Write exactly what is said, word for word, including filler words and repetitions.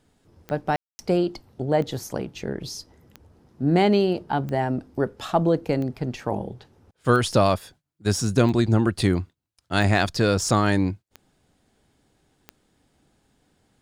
but by state legislatures, many of them Republican-controlled. First off, this is Dumb Belief number two. I have to assign